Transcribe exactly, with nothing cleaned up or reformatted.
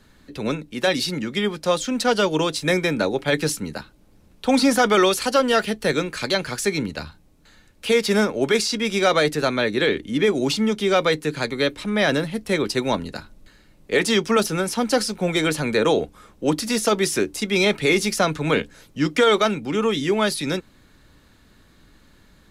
통은 이달 이십육일부터 순차적으로 진행된다고 밝혔습니다. 통신사별로 사전 예약 혜택은 각양각색입니다. 케이티는 오백십이 기가바이트 단말기를 이백오십육 기가바이트 가격에 판매하는 혜택을 제공합니다. 엘지 유플러스는 선착순 고객을 상대로 오티티 서비스 티빙의 베이직 상품을 육 개월간 무료로 이용할 수 있는